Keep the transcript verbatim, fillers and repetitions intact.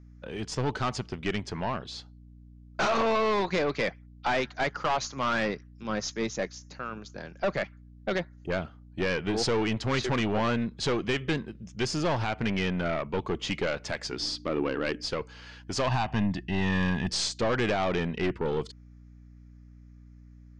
It's the whole concept of getting to Mars. Oh, okay, okay. I I crossed my my SpaceX terms then. Okay, okay. Yeah, yeah. Cool. So in twenty twenty-one, so they've been. This is all happening in uh, Boca Chica, Texas, by the way, right? So this all happened in. It started out in April of